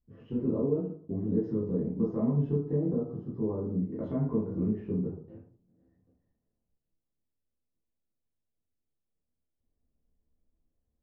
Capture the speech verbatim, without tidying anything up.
في الشوط الاول وفي الاكسترا تايم، بس عامه الشوط التاني كان اكتر شوط هو عجبني فيه عشان كنا كسبانين في الشوط ده.